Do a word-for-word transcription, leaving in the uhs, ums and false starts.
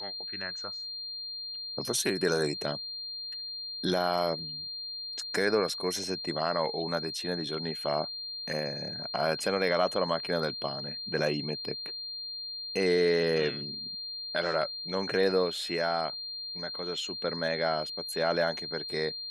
con confidenza. Ma posso dirti la verità? La, credo la scorsa settimana o una decina di giorni fa eh, ah, ci hanno regalato la macchina del pane della Imetec. E Mm. mh, allora non credo sia una cosa super mega spaziale, anche perché